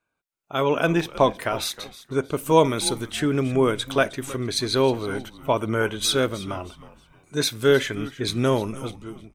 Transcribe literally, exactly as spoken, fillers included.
I will end this podcast with a performance of the tune and words collected from Missus Overwood for The Murdered Servant Man. This version is known as